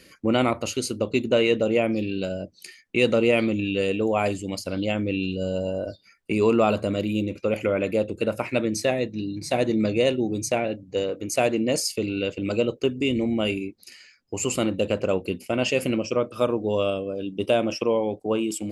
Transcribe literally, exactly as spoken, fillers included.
بناء على التشخيص الدقيق ده يقدر يعمل يقدر يعمل اللي هو عايزه، مثلا يعمل يقول له على تمارين، يقترح له علاجات وكده. فاحنا بنساعد بنساعد المجال، وبنساعد بنساعد الناس في في المجال الطبي ان هم ي... خصوصا الدكاترة وكده. فانا شايف ان مشروع التخرج هو- بتاع مشروع كويس